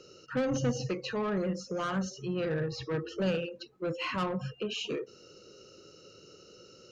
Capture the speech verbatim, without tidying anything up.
Princess Victoria's last years were plagued with health issues.